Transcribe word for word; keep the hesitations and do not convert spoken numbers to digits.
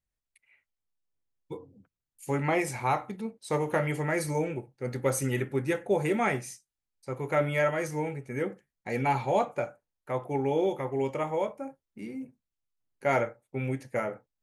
Foi mais rápido, só que o caminho foi mais longo. Então, tipo assim, ele podia correr mais, só que o caminho era mais longo, entendeu? Aí na rota, calculou, calculou outra rota e, cara, ficou muito caro.